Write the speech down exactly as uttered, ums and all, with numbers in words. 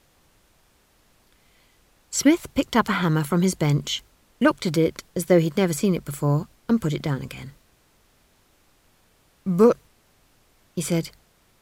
Smith picked up a hammer from his bench, looked at it as though he'd never seen it before, and put it down again. "But," he said,